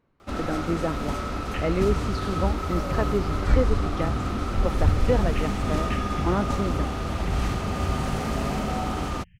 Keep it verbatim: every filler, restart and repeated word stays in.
D'un désarroi. Elle est aussi souvent une stratégie très efficace pour faire taire l'adversaire en l'intimidant.